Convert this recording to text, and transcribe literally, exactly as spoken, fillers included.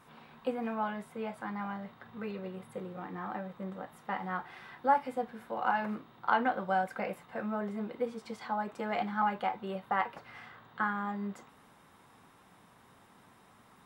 isn't a roller, so yes, I know I look really really silly right now. Everything's like sweating out. Like I said before, I'm I'm not the world's greatest at putting rollers in, but this is just how I do it and how I get the effect. And